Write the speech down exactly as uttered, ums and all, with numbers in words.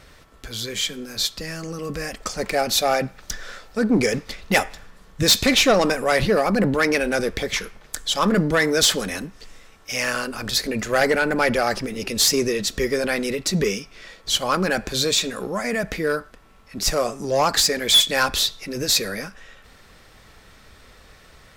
Position this down a little bit, click outside. Looking good. Now, this picture element right here, I'm going to bring in another picture. So I'm going to bring this one in, and I'm just going to drag it onto my document. You can see that it's bigger than I need it to be. So I'm going to position it right up here until it locks in or snaps into this area.